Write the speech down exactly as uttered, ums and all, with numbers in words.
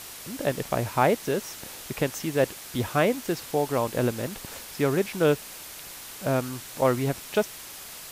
And if I hide this, you can see that behind this foreground element, the original, um, or we have just